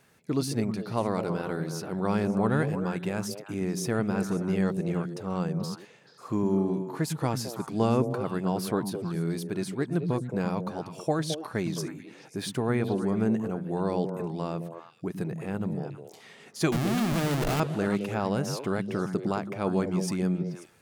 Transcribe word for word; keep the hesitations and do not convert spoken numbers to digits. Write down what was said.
You're listening to Colorado Matters. I'm Ryan Warner, and my guest is Sarah Maslin-Nir of the New York Times, who crisscrosses the globe covering all sorts of news, but has written a book now called Horse Crazy, the story of a woman and a world in love with an animal. So we lined up Larry Kallis, director of the Black Cowboy Museum